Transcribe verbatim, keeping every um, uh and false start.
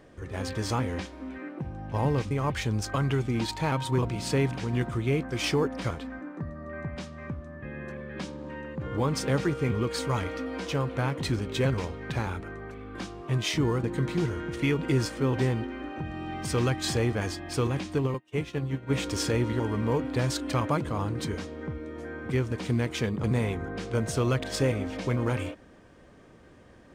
as desired. All of the options under these tabs will be saved when you create the shortcut. Once everything looks right, jump back to the General tab. Ensure the computer field is filled in. Select Save As. Select the location you wish to save your remote desktop icon to. Give the connection a name, then select Save when ready.